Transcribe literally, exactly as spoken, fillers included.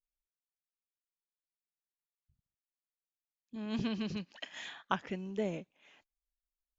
음. 아, 근데